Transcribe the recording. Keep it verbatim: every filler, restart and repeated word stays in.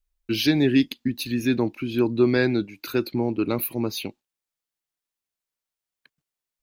Générique utilisé dans plusieurs domaines du traitement de l'information.